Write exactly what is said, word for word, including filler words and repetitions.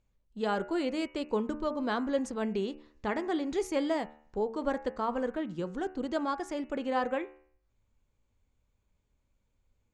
யாருக்கோ இதயத்தை கொண்டு போகும் ஆம்புலன்ஸ் வண்டி தடங்கலின்றி செல்ல போக்குவரத்து காவலர்கள் எவ்வளவு துரிதமாக செயல்படுகிறார்கள்.